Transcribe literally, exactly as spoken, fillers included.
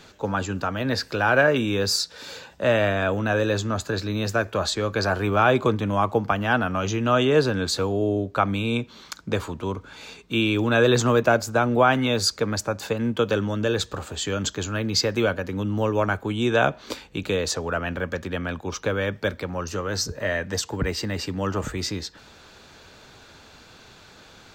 com a Ajuntament és clara i és eh, una de les nostres línies d'actuació, que és arribar i continuar acompanyant a nois i noies en el seu camí de futur. I una de les novetats d'enguany és que hem estat fent tot el món de les professions, que és una iniciativa que ha tingut molt bona acollida i que segurament repetirem el curs que ve perquè molts joves eh, descobreixin així molts oficis.